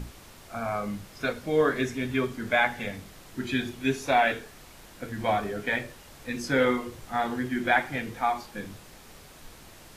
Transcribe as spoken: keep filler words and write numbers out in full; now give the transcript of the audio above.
Um, step four is going to deal with your back hand, which is this side of your body, okay? And so um, we're going to do a backhand top spin.